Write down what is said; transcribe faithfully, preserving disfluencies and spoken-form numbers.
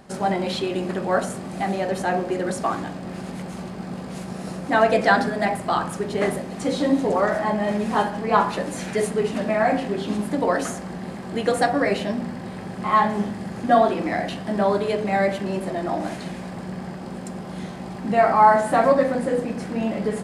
One initiating the divorce, and the other side will be the respondent. Now we get down to the next box, which is petition for, and then you have three options: dissolution of marriage, which means divorce, legal separation, and nullity of marriage. A nullity of marriage means an annulment. There are several differences between a